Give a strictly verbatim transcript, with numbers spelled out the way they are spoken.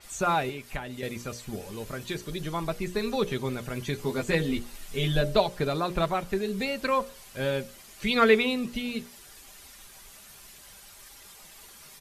e Cagliari Sassuolo. Francesco Di Giovan Battista in voce, con Francesco Caselli e il Doc dall'altra parte del vetro. Eh, fino alle venti